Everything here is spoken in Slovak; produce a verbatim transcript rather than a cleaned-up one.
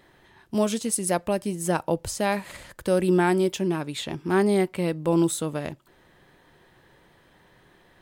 Môžete si zaplatiť za obsah, ktorý má niečo navyše, má nejaké bonusové